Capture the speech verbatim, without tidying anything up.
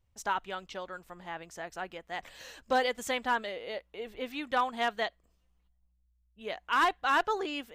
stop young children from having sex. I get that. But at the same time, if if you don't have that... Yeah, I, I believe